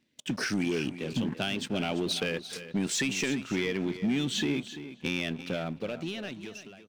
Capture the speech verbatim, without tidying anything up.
to create. And sometimes when I was a musician, created with music, and uh, but at the end I just like